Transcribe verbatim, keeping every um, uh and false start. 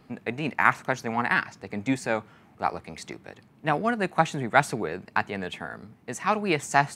indeed ask the questions they want to ask. They can do so without looking stupid. Now, one of the questions we wrestle with at the end of the term is how do we assess